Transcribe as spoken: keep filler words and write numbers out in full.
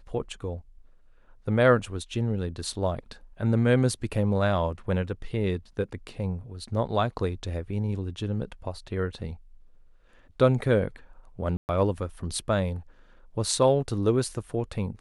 Portugal. The marriage was generally disliked, and the murmurs became loud when it appeared that the king was not likely to have any legitimate posterity. Dunkirk, won by Oliver from Spain, was sold to Louis the Fourteenth